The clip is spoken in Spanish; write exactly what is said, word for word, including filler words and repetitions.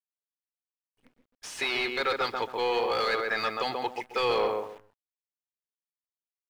Sí, pero tampoco, a ver, te noto un poquito